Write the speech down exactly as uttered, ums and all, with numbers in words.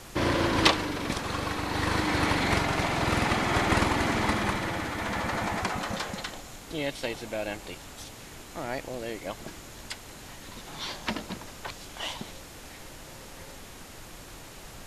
Yeah, I'd say it's about empty. Alright, well there you go.